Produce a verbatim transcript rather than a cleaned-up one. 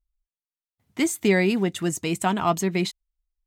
This theory, which was based on observation,